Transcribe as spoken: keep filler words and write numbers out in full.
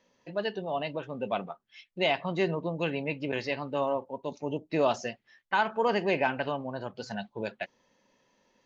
দেখবা যে তুমি অনেকবার শুনতে পারবা। কিন্তু এখন যে নতুন করে রিমেক যে বেরোছে, এখন ধরো কত প্রযুক্তিও আছে, তারপরেও দেখবে এই গানটা তোমার মনে ধরতেছে না খুব একটা।